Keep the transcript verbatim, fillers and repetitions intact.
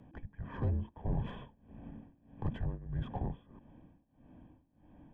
Keep your friends close, but your enemies closer.